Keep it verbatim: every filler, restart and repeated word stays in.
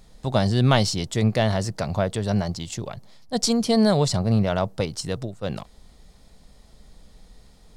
不管是卖血捐肝还是赶快就到南极去玩。那今天呢，我想跟你聊聊北极的部分哦。